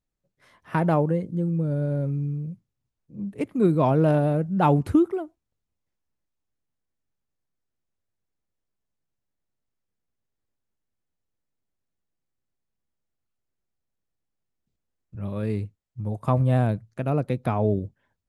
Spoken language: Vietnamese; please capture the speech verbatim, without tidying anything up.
Hạ đầu đấy, nhưng mà ít người gọi là đầu thước lắm. Rồi, một không nha, cái đó là cây cầu.